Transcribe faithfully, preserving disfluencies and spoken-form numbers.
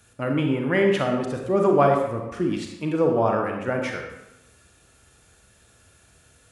An Armenian rain charm is to throw the wife of a priest into the water and drench her.